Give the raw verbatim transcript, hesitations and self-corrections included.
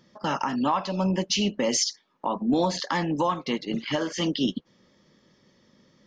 are not among the cheapest or most unwanted in Helsinki.